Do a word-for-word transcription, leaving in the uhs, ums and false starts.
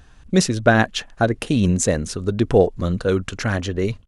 Missus Batch had a keen sense of the deportment owed to tragedy.